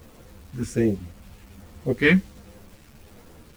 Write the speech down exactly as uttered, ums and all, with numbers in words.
the same. Okay.